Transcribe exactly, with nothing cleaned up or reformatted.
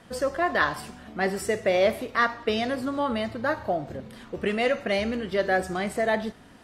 o seu cadastro, mas o C P F apenas no momento da compra. O primeiro prêmio no Dia das Mães será de